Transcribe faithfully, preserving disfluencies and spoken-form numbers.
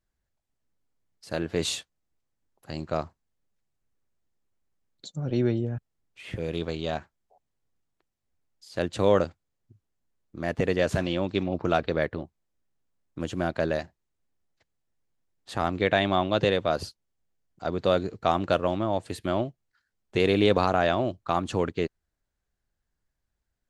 Selfish कहीं का। Sorry भैया। श्योरी भैया। चल छोड़। मैं तेरे जैसा नहीं हूँ कि मुंह फुला के बैठूं। मुझ में अकल है। शाम के टाइम आऊँगा तेरे पास। अभी तो अग- काम कर रहा हूँ, मैं ऑफिस में हूँ। तेरे लिए बाहर आया हूँ काम छोड़ के।